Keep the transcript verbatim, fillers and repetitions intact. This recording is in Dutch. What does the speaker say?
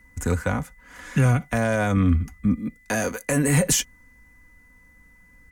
Telegraaf. Ja. Um, uh, en